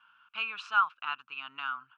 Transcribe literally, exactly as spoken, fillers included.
Pay yourself, added the unknown.